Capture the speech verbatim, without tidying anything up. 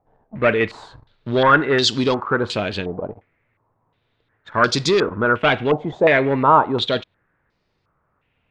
but it's one is we don't criticize anybody. It's hard to do. Matter of fact, once you say I will not, you'll start.